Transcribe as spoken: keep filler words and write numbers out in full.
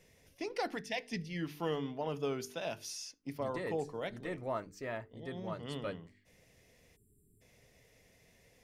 I think I protected you from one of those thefts, if I recall correctly. You did once, yeah. You did mm-hmm. once, but